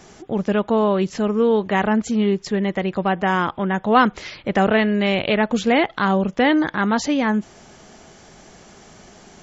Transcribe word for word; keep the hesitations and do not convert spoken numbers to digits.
Urteroko hitzordu garrantzitsuenetariko bat da honakoa. Eta horren erakusle, aurten hamasei